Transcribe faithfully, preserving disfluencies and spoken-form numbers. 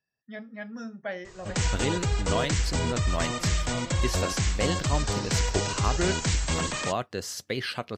งั้นงั้นมึงไปเราไป April neunzehnhundertneunzig ist das Weltraumteleskop Hubble an Bord des Space Shuttle